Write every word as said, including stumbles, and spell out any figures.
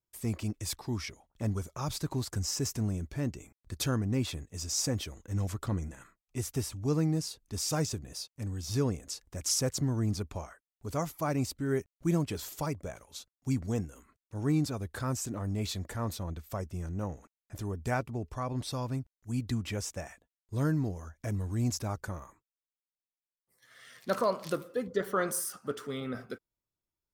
Thinking is crucial, and with obstacles consistently impending, determination is essential in overcoming them. It's this willingness, decisiveness, and resilience that sets Marines apart. With our fighting spirit, we don't just fight battles, we win them. Marines are the constant our nation counts on to fight the unknown, and through adaptable problem solving, we do just that. Learn more at marines dot com. Now, Colin, the big difference between the